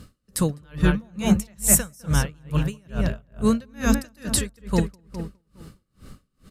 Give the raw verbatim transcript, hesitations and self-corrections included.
betonar hur många intressen som är involverade. Under mötet uttryckte Putin